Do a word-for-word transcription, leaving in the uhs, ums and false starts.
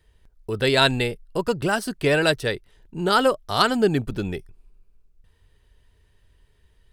ఉదయాన్నే ఒక గ్లాసు కేరళ చాయ్ నాలో ఆనందం నింపుతుంది.